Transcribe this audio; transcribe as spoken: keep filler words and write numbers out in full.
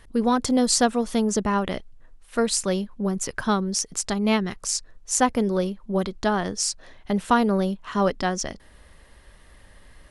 We want to know several things about it. Firstly, whence it comes, its dynamics. Secondly, what it does. And finally, how it does it.